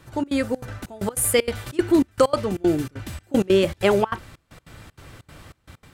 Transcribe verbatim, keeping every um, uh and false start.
comigo, com você e com todo mundo. Comer é um ato